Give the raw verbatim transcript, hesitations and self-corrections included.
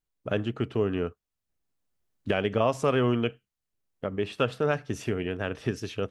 Bence kötü oynuyor. Yani Galatasaray oyunda ya Beşiktaş'tan herkes iyi oynuyor neredeyse şu an.